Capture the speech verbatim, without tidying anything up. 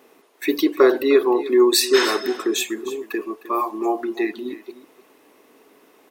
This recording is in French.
Fittipaldi rentre lui aussi à la boucle suivante et repart Morbidelli.